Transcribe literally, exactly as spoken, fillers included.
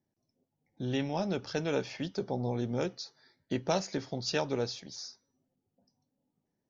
Les moines prennent la fuite pendant l'émeute et passent les frontières de la Suisse.